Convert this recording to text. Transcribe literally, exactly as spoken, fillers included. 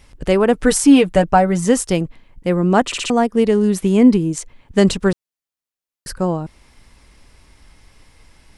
but they would have perceived that by resisting, they were much more likely to lose the Indies than to preserve the score.